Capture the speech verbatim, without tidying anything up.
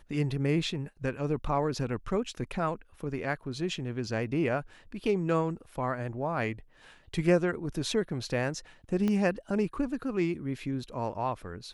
The intimation that other powers had approached the Count for the acquisition of his idea became known far and wide, together with the circumstance that he had unequivocally refused all offers.